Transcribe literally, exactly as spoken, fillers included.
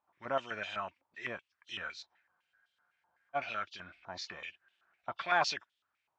whatever the hell it is. Got hooked and I stayed. A classic